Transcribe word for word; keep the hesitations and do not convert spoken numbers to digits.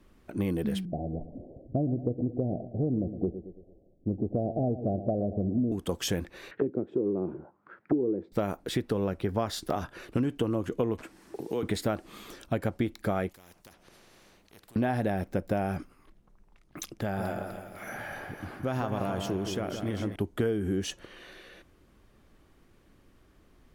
niin edespäin. Ainut, että mikä hemmetti, niin kun saa aikaan tällaisen muutoksen. Ekaksi ollaan puolesta, sitten ollaankin vastaan. No nyt on ollut oikeastaan aika pitkä aika, että, että kun nähdään, että tämä, tämä vähävaraisuus ja niin sanottu köyhyys